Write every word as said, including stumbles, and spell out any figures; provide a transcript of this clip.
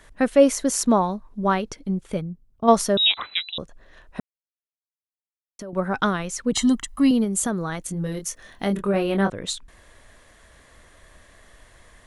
Her face was small, white, and thin. Also, so were her eyes, which looked green in some lights and moods, and gray in others.